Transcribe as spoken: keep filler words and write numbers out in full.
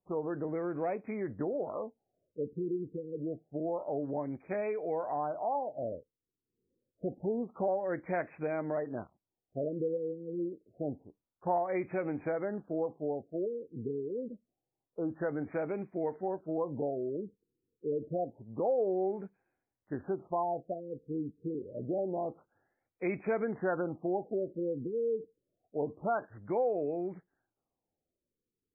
silver delivered right to your door or put inside your four oh one k or I R A. So please call or text them right now. Tell them they're Century. Call eight seven seven, four four four, GOLD, eight seven seven, four four four, GOLD, or text GOLD to six five five three two. Again, that's eight seven seven, four four four, GOLD, or text GOLD